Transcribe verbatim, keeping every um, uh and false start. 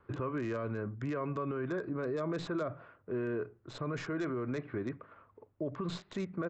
E, tabii yani bir yandan öyle. Ya mesela e, sana şöyle bir örnek vereyim. OpenStreetMap